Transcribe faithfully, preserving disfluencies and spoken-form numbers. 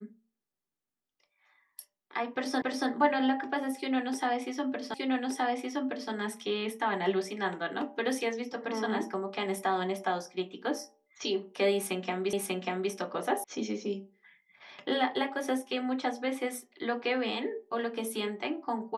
Hay personas, person bueno, lo que pasa es que uno no sabe si son personas, que uno no sabe si son personas que estaban alucinando, ¿no? Pero sí has visto personas Ujú. como que han estado en estados críticos, Sí, que dicen que han, vis- dicen que han visto cosas. sí, sí, sí. La, la cosa es que muchas veces lo que ven o lo que sienten